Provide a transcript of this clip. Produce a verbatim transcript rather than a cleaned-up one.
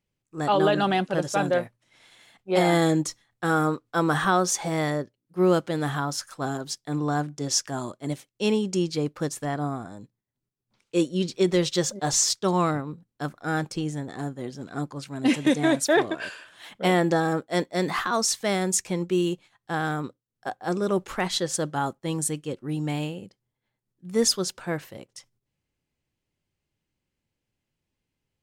let, oh, no, let no man put, put us under. under. Yeah. And um, I'm a house head, grew up in the house clubs and loved disco. And if any D J puts that on, it, you, it, there's just a storm of aunties and others and uncles running to the dance floor. Right. And, um, and, and house fans can be um, a, a little precious about things that get remade. This was perfect.